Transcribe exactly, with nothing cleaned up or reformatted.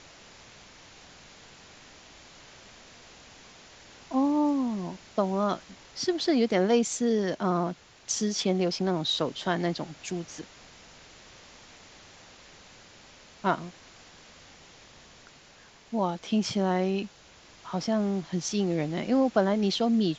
哦，懂了，是不是有点类似呃之前流行那种手串那种珠子啊？哇，听起来好像很吸引人呢。因为我本来你说米